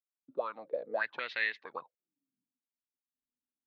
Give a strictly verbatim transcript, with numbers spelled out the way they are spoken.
nuke, mehatxua saihesteko.